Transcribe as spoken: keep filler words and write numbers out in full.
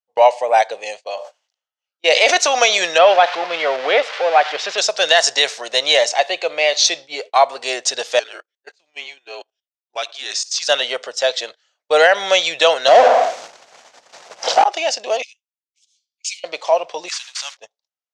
brought for lack of info. Yeah, if it's a woman you know, like a woman you're with, or like your sister or something, that's different. Then yes, I think a man should be obligated to defend her. It's a woman you know, like yes, she's under your protection. But a woman you don't know, I don't think he has to do anything. He can be called the police or do something.